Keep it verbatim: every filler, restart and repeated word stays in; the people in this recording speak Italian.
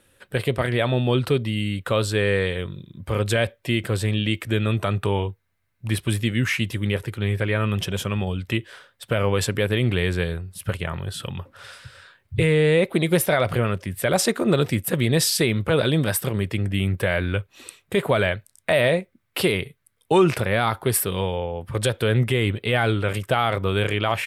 Perché parliamo molto di cose, progetti, cose in leaked, non tanto dispositivi usciti, quindi articoli in italiano non ce ne sono molti. Spero voi sappiate l'inglese, speriamo insomma. E quindi questa era la prima notizia. La seconda notizia viene sempre dall'investor meeting di Intel, che qual è? È che oltre a questo progetto Endgame e al ritardo del rilascio